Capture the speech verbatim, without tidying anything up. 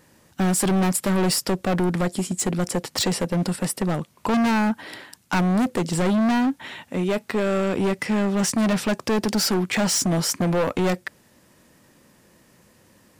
sedmnáctého listopadu dva tisíce dvacet tři se tento festival koná a mě teď zajímá, jak, jak vlastně reflektujete tu současnost, nebo jak